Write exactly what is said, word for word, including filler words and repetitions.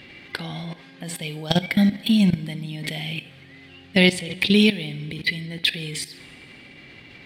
call as they welcome in the new day. There is a clearing between the trees.